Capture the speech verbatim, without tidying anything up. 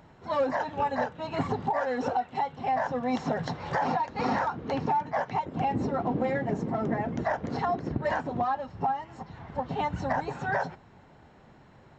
Flo has been one of the biggest supporters of pet cancer research. In fact, they, they founded the Pet Cancer Awareness Program, which helps raise a lot of funds for cancer research